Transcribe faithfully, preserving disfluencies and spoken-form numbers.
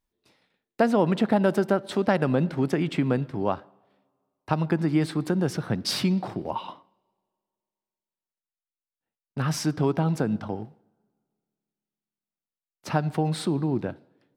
但是我们却看到这初代的门徒，这一群门徒啊，他们跟着耶稣真的是很辛苦啊，拿石头当枕头，餐风宿露的